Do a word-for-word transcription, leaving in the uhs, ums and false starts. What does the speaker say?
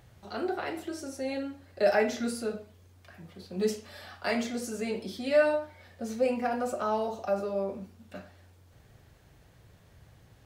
Andere Einflüsse sehen, äh, Einschlüsse, Einflüsse nicht, Einschlüsse sehen hier, deswegen kann das auch, also